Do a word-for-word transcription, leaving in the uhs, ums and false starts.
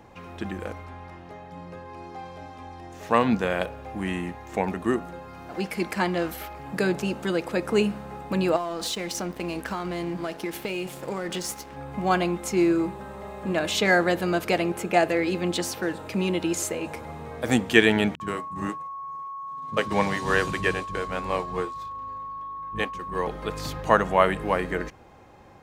to do that. From that, we formed a group. We could kind of go deep really quickly when you all share something in common, like your faith, or just wanting to, you know, share a rhythm of getting together, even just for community's sake. I think getting into a group like the one we were able to get into at Menlo was integral. That's part of why we, why you go to church.